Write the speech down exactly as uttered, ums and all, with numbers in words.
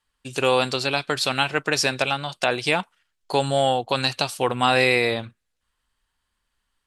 filtro. Entonces las personas representan la nostalgia como con esta forma de,